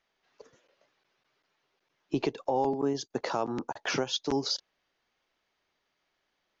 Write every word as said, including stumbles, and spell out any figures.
He could always become a crystal